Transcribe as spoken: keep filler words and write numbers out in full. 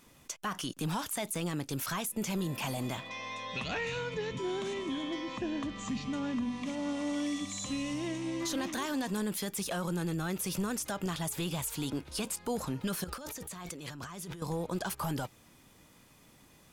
Bucky, dem Hochzeitssänger mit dem freisten Terminkalender. dreihundertneunundvierzig neunundneunzig Schon ab dreihundertneunundvierzig Euro neunundneunzig nonstop nach Las Vegas fliegen. Jetzt buchen, nur für kurze Zeit in Ihrem Reisebüro und auf Condor.